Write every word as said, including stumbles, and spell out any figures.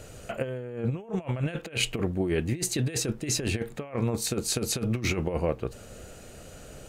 Е, норма мене теж турбує. двісті десять тисяч гектар, ну це, це, це дуже багато.